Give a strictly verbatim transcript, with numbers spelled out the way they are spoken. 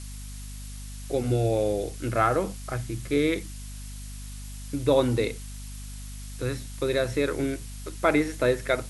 como raro, así que ¿dónde? Entonces podría ser un... París está descartado.